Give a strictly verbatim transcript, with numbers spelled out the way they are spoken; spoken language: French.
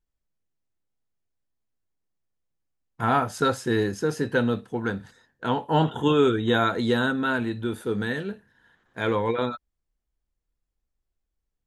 Ah, ça c'est ça c'est un autre problème. En- entre eux, il y a, il y a un mâle et deux femelles. Alors là,